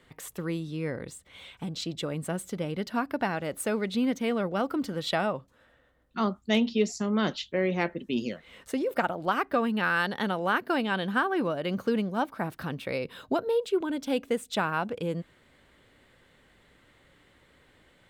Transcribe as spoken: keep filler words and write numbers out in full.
next three years. And she joins us today to talk about it. So Regina Taylor, welcome to the show. Oh, thank you so much. Very happy to be here. So you've got a lot going on and a lot going on in Hollywood, including Lovecraft Country. What made you want to take this job in